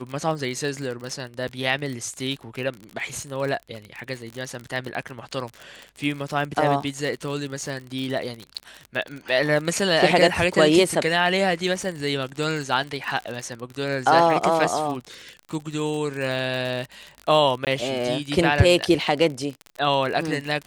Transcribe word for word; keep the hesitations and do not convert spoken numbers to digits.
مطعم زي سيزلر مثلا ده بيعمل ستيك وكده، بحس ان هو لا يعني حاجه زي دي مثلا بتعمل اكل محترم. في مطاعم بتعمل اه بيتزا ايطالي مثلا دي لا يعني ما ما- انا مثلا في اجل حاجات الحاجات اللي انت كويسة. بتتكلم عليها دي مثلا زي ماكدونالدز عندي حق، مثلا ماكدونالدز اه الحاجات اه الفاست اه فود، كوك دور اه, آه ماشي، آه، دي دي فعلا كنتاكي الحاجات دي. اه الاكل امم انها